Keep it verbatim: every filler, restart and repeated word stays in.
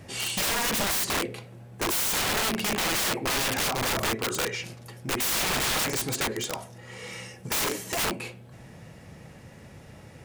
Huge mistake that so many people make when they talk about vaporization. Make sure you make this mistake yourself. They think